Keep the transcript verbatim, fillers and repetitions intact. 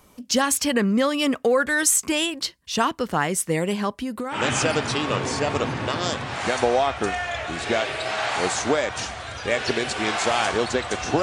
Just hit a million orders stage? Shopify's there to help you grow. That's seventeen on seven of nine. Kemba Walker, he's got a switch. Dan Kaminsky inside. He'll take the trip.